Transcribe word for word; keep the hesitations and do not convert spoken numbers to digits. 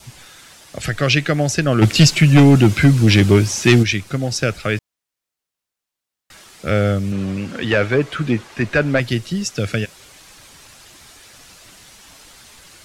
Enfin, quand j'ai commencé dans le petit studio de pub où j'ai bossé, où j'ai commencé à travailler, il euh, y avait tous des, des tas de maquettistes. Enfin, y a...